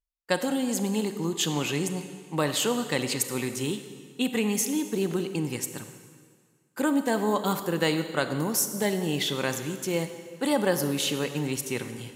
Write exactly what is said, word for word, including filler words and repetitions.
которые изменили к лучшему жизни большого количества людей и принесли прибыль инвесторам. Кроме того, авторы дают прогноз дальнейшего развития преобразующего инвестирования.